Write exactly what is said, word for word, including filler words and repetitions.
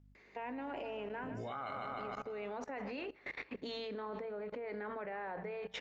En Nancy y Wow. estuvimos allí y no te digo que quedé enamorada. De hecho,